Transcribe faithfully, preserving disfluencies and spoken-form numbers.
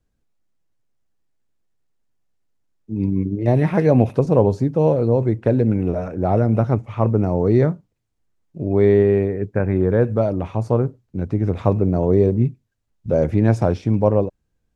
مم، يعني حاجة مختصرة بسيطة، اللي هو بيتكلم إن الع- العالم دخل في حرب نووية، والتغييرات بقى اللي حصلت نتيجة الحرب النووية دي. بقى في ناس عايشين بره